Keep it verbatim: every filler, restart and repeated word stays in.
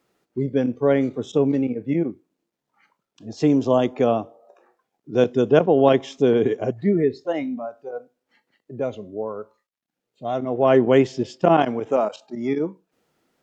We've been praying for so many of you. It seems like uh, that the devil likes to uh, do his thing, but uh, it doesn't work. So I don't know why he wastes his time with us. Do you?